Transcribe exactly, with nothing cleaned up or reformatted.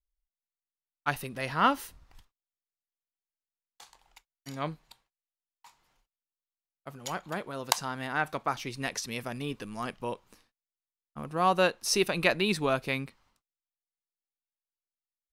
I think they have. Hang on. I'm having a right whale of a time here. I have got batteries next to me if I need them, like, but I would rather see if I can get these working.